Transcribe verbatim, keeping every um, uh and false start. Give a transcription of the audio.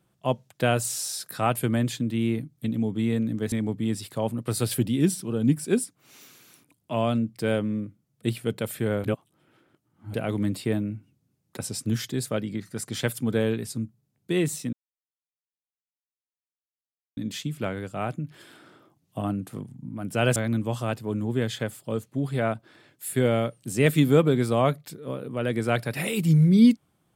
ob das gerade für Menschen, die in Immobilien, in Immobilien sich kaufen, ob das was für die ist oder nichts ist. Und ähm, ich würde dafür ja, argumentieren, dass es nichts ist, weil die, das Geschäftsmodell ist so ein bisschen in Schieflage geraten. Und man sah das in der vergangenen Woche, hat Vonovia-Chef Rolf Buch ja für sehr viel Wirbel gesorgt, weil er gesagt hat, hey, die Mieten